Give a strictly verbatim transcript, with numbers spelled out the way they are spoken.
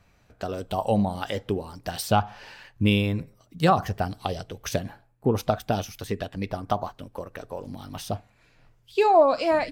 löytää omaa etuaan tässä, niin jaakse tämän ajatuksen? Kuulostaako tämä susta sitä, että mitä on tapahtunut korkeakoulumaailmassa? Joo, ja